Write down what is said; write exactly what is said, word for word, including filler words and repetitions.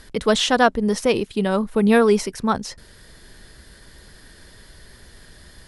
It was shut up in the safe, you know, for nearly six months.